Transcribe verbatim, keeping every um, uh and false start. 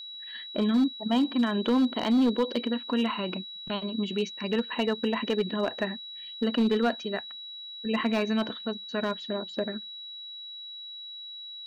إنهم كمان كان عندهم تأني وبطء كده في كل حاجة، يعني مش بيستعجلوا في حاجة وكل حاجة بيدوها وقتها. لكن دلوقتي لأ، كل حاجة عايزينها تخلص بسرعة بسرعة بسرعة.